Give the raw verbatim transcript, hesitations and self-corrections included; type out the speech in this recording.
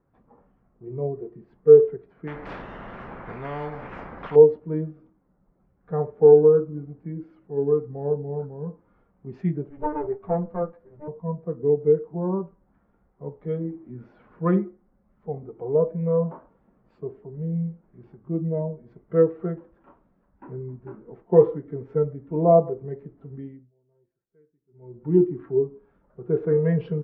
We know that it's perfect fit. And now, close please. Come forward with the teeth. Forward, more, more, more. We see that we don't have a contact. There's no contact. Go backward. Okay, is free from the palatinal. So for me, it's a good now. It's a perfect. And uh, of course, we can send it to lab and make it to be more aesthetic and more beautiful. But as I mentioned